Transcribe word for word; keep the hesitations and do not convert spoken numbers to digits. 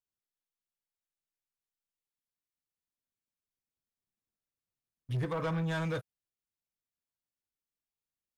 Gidip adamın yanında